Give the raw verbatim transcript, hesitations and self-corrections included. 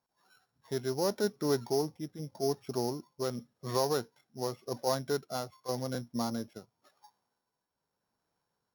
He reverted to a goalkeeping coach role when Rowett was appointed as permanent manager.